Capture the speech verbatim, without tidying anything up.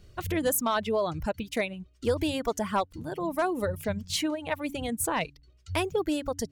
After this module on puppy training, you'll be able to help little Rover from chewing everything in sight, and you'll be able to